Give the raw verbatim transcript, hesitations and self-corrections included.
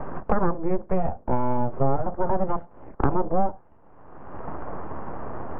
Tamam, büyük bir e, zorluk olabilir ama bu